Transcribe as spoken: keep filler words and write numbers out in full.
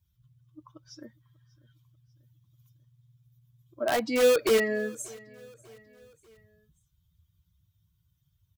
A little closer. What I do is